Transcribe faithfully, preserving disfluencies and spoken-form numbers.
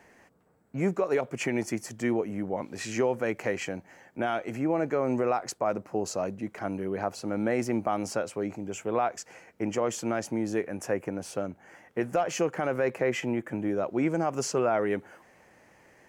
You've got the opportunity to do what you want. This is your vacation. Now, if you want to go and relax by the poolside, you can do. We have some amazing band sets where you can just relax, enjoy some nice music and take in the sun. If that's your kind of vacation, you can do that. We even have the solarium.